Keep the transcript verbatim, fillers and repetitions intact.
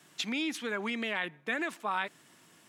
which means that we may identify